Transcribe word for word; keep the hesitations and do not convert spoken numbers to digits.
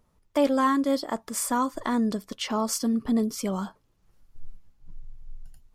They landed at the south end of the Charleston Peninsula.